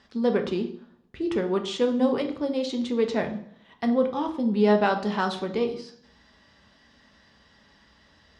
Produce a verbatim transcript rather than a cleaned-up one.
liberty, Peter would show no inclination to return, and would often be about the house for days.